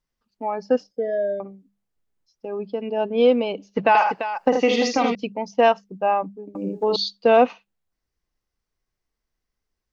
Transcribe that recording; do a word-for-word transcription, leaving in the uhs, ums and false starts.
Ouais, ça, c'était euh, c'était le week-end dernier, mais c'était pas, enfin, c'est juste un petit concert, c'était pas un peu une grosse stuff.